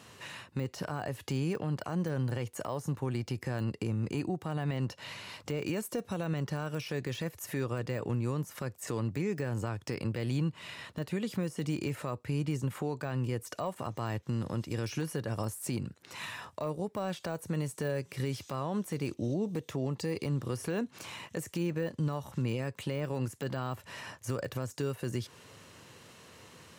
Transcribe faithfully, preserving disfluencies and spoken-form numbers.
Mit AfD und anderen Rechtsaußenpolitikern im E U-Parlament. Der erste parlamentarische Geschäftsführer der Unionsfraktion Bilger sagte in Berlin, natürlich müsse die E V P diesen Vorgang jetzt aufarbeiten und ihre Schlüsse daraus ziehen. Europastaatsminister Kriechbaum, C D U, betonte in Brüssel, es gebe noch mehr Klärungsbedarf. So etwas dürfe sich